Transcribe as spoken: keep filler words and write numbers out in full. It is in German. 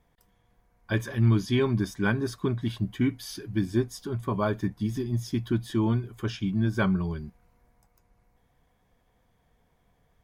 Als ein Museum des landeskundlichen Typs besitzt und verwaltet diese Institution verschiedene Sammlungen.